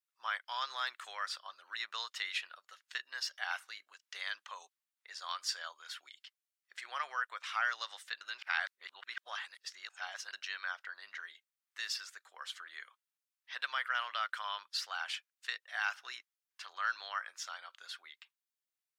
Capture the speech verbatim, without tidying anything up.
My online course on the rehabilitation of the fitness athlete with Dan Pope is on sale this week. If you want to work with higher level fitness than I, it will be one as the guys in the gym after an injury. This is the course for you. Head to mike reinold dot com slash fit athlete to learn more and sign up this week.